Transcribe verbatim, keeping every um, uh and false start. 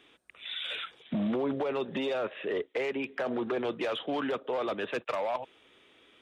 Muy buenos días, eh, Erika, muy buenos días, Julio, a toda la mesa de trabajo.